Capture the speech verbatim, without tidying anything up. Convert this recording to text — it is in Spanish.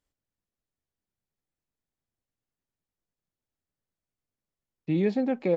Sí, yo siento que